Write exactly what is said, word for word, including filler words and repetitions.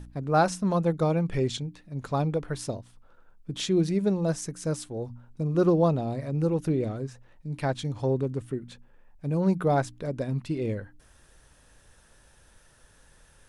At last the mother got impatient and climbed up herself, but she was even less successful than Little One-Eye and Little Three-Eyes in catching hold of the fruit, and only grasped at the empty air.